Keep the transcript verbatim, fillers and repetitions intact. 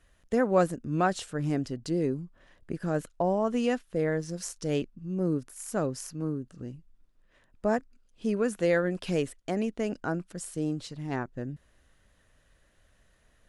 There wasn't much for him to do, because all the affairs of state moved so smoothly. But he was there in case anything unforeseen should happen.